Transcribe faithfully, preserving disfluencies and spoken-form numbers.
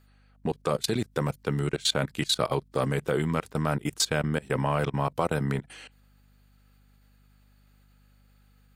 Mutta selittämättömyydessään kissa auttaa meitä ymmärtämään itseämme ja maailmaa paremmin